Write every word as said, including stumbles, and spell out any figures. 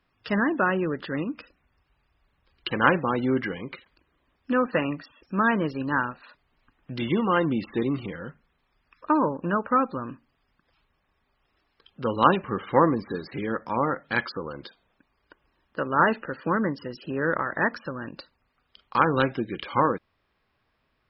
Can I buy you a drink? Can I buy you a drink? No thanks. Mine is enough. Do you mind me sitting here? Oh, no problem. The live performances here are excellent. The live performances here are excellent. I like the guitarist.